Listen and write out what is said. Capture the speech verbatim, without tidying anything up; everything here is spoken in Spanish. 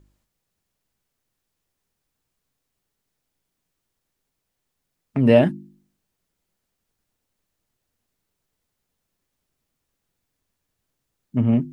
¿Ya? Ujú.